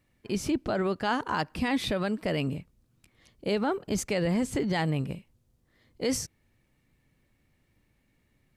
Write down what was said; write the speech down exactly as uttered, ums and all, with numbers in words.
इसी पर्व का आख्यान श्रवण करेंगे एवं इसके रहस्य जानेंगे। इस